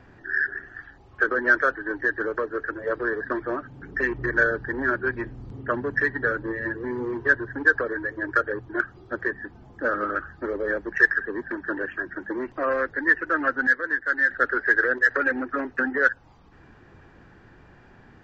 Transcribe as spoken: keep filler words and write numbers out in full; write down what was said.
这个年查的这这个包括可能也不有上升，这这呢肯定自己全部推起的你家的生产到的年查的呢，那这是呃那个也不 check 是为什么的上升的呃肯定是当我的那边的三年才都这个那边的我们中间